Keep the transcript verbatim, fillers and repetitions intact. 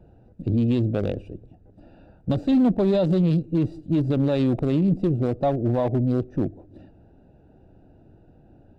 її збереження. На сильно пов'язані із, із землею українців звертав увагу Мірчук.